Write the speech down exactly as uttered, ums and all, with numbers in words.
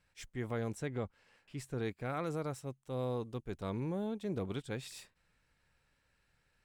śpiewającego historyka, ale zaraz o to dopytam. Dzień dobry, cześć.